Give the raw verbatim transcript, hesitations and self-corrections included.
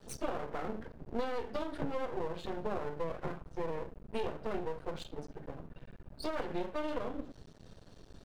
Sparbank, när de för några år sedan valde att eh, delta i vårt forskningsprogram, så arbetade de